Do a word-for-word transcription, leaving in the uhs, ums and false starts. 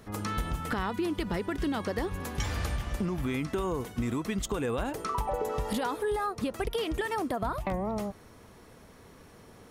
కావ్య అంటే భయపడుతున్నావు కదా? నువ్వేంటో నిరూపించుకోలేవా? రాహుల్లా ఎప్పటికీ ఇంట్లోనే ఉంటావా?